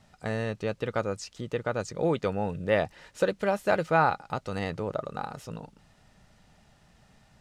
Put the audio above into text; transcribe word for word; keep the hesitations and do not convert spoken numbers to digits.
えー、とやってる方たち聞いてる方たちが多いと思うんで、それプラスアルファあとねどうだろうなその